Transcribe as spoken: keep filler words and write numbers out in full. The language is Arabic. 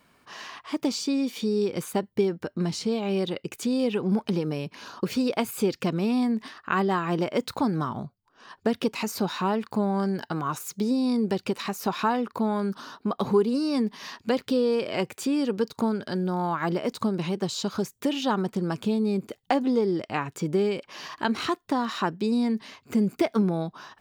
هذا الشي في يسبب مشاعر كتير مؤلمة، وفي يأثر كمان على علاقتكن معه. بركي تحسوا حالكن معصبين، بركي تحسوا حالكن مقهورين، بركي كتير بدكن انه علاقتكن بهذا الشخص ترجع مثل ما كانت قبل الاعتداء، ام حتى حابين تنتقموا